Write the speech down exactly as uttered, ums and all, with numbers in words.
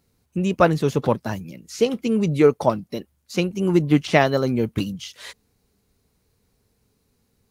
hindi pa rin susuportahan yan. Same thing with your content. Same thing with your channel and your page.